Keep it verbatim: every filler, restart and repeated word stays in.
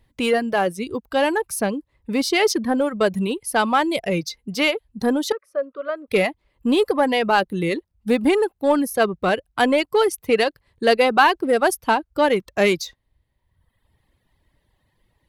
तीरन्दाजी उपकरणक सङ्ग विशेष धनुर्बंधनी सामान्य अछि जे धनुषक सन्तुलनकेँ नीक बनयबाक लेल विभिन्न कोणसब पर अनेको स्थिरक लगयबाक व्यवस्था करैत अछि।